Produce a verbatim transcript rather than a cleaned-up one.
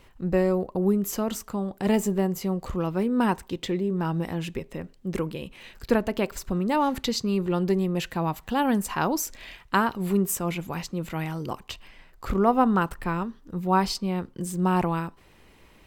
był windsorską rezydencją królowej matki, czyli mamy Elżbiety drugiej, która, tak jak wspominałam wcześniej, w Londynie mieszkała w Clarence House, a w Windsorze właśnie w Royal Lodge. Królowa matka właśnie zmarła